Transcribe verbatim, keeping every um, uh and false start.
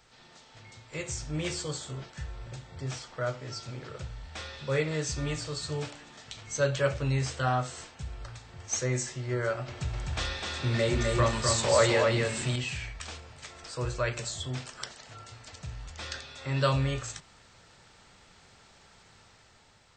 It's miso soup. This crap is mirror. But it is miso soup. It's a Japanese stuff. It says here made, made from, from soya, soya and fish. So it's like a soup. And I'll mix